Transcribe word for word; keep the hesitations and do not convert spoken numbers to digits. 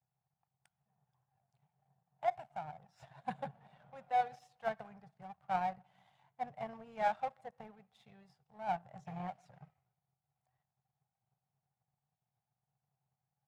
empathize with those struggling to feel pride, and, and we uh, hope that they would choose love as an answer.